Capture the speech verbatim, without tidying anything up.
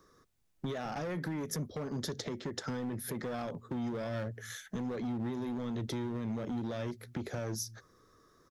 Yeah, I agree. It's important to take your time and figure out who you are and what you really want to do and what you like, because